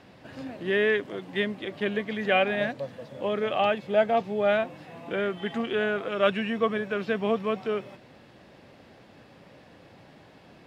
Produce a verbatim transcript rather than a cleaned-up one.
ये गेम खेलने के लिए जा रहे हैं और आज फ्लैग ऑफ हुआ है। बिट्टू राजू जी को मेरी तरफ से बहुत बहुत